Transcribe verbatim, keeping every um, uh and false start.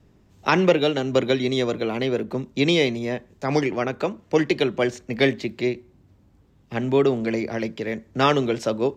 அன்பர்கள் நண்பர்கள் இனியவர்கள் அனைவருக்கும் இனிய இனிய தமிழ் வணக்கம். பொலிட்டிக்கல் பல்ஸ் நிகழ்ச்சிக்கு அன்போடு உங்களை அழைக்கிறேன். நான் உங்கள் சகோ